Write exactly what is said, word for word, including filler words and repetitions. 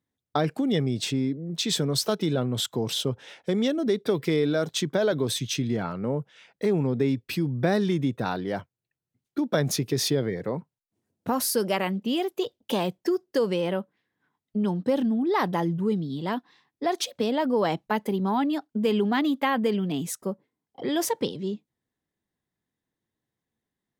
Alcuni amici ci sono stati l'anno scorso e mi hanno detto che l'arcipelago siciliano è uno dei più belli d'Italia. Tu pensi che sia vero? Posso garantirti che è tutto vero. Non per nulla dal duemila l'arcipelago è patrimonio dell'umanità dell'UNESCO. Lo sapevi?